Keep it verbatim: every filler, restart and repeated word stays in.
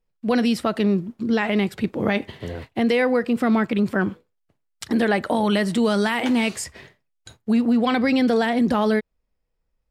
one of these fucking Latinx people, right? Yeah. And they are working for a marketing firm. And they're like, oh, let's do a Latinx. We we want to bring in the Latin dollar.